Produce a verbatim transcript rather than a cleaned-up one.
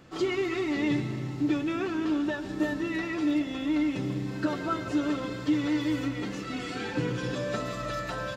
Gönül defterimi kapatıp git.